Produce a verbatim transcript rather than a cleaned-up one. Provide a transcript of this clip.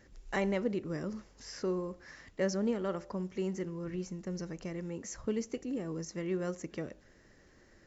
I never did well, so there was only a lot of complaints and worries in terms of academics. Holistically I was very well secured.